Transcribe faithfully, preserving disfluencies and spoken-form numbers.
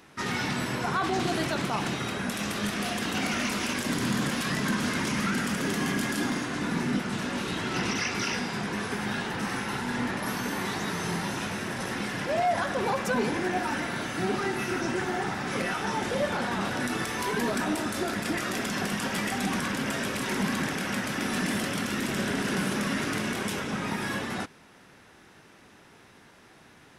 あ、ボード出ちゃった。えー、あともうちょい。